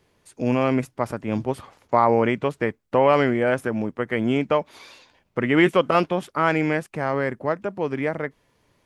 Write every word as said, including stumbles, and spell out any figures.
Uno de mis pasatiempos favoritos de toda mi vida desde muy pequeñito. Pero yo he visto tantos animes que, a ver, ¿cuál te podría recomendar?